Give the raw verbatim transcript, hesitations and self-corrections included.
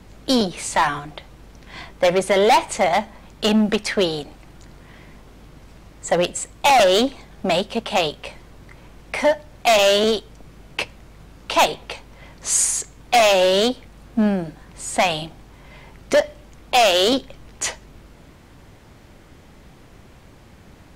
E sound. There is a letter in between. So it's A, make a cake. K, A, K, cake. S, A, M, same. D, A, T.